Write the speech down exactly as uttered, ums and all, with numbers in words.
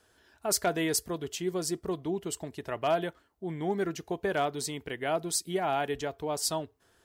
as cadeias produtivas e produtos com que trabalha, o número de cooperados e empregados e a área de atuação.